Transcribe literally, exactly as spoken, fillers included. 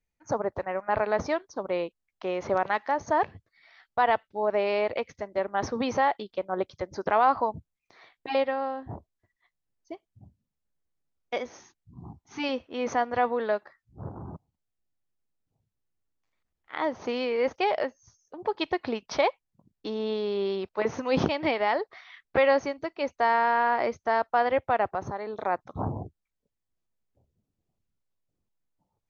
sobre tener una relación, sobre que se van a casar para poder extender más su visa y que no le quiten su trabajo. Pero, sí, es, sí, y Sandra Bullock. Ah, sí, es que es un poquito cliché y pues muy general, pero siento que está, está padre para pasar el rato.